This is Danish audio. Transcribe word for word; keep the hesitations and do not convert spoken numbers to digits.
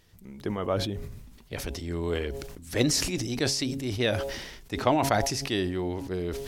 Det må jeg bare sige. Ja, for det er jo øh, vanskeligt ikke at se det her. Det kommer faktisk øh, jo øh,